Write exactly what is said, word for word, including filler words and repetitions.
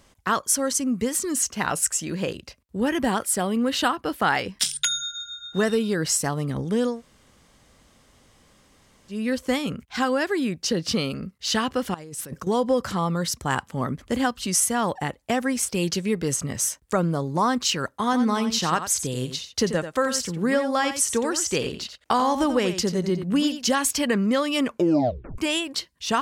outsourcing business tasks you hate? What about selling with Shopify? Whether you're selling a little, do your thing, however you cha-ching. Shopify is the global commerce platform that helps you sell at every stage of your business. From the launch your online, online shop stage to, to the, the first real-life store stage, all the way to the did we just hit a million stage. Shop